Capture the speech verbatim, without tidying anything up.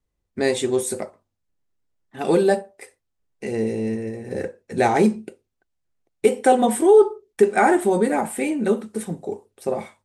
ماشي، بص بقى. هقول لك آه... لعيب. انت المفروض تبقى عارف هو بيلعب فين لو انت بتفهم كورة بصراحة.